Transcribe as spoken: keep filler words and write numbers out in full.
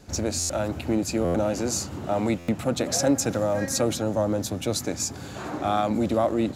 Activists and community organisers. Um, we do projects centred around social and environmental justice. Um, we do outreach